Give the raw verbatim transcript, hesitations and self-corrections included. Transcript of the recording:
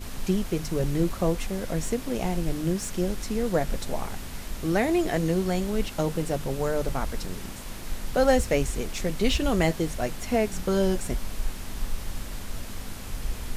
deep into a new culture, or simply adding a new skill to your repertoire. Learning a new language opens up a world of opportunities. But let's face it, traditional methods like textbooks and